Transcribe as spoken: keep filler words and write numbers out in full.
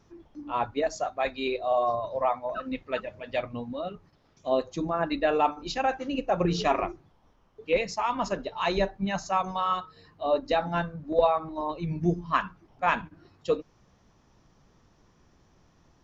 Uh, biasa bagi uh, orang ini pelajar-pelajar normal. Uh, cuma di dalam isyarat ini kita berisyarat. Oke, okay? Sama saja ayatnya sama. Uh, jangan buang uh, imbuhan, kan? Contoh